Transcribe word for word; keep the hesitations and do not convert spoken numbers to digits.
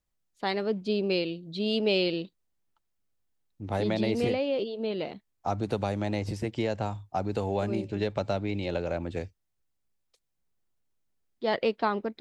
Sign up with Gmail, Gmail. भाई ये मैंने इसे, जीमेल है या ईमेल है? अभी तो भाई मैंने इसी से किया था, अभी तो हुआ नहीं, वही। तुझे पता भी नहीं है लग रहा है मुझे। यार एक काम कर,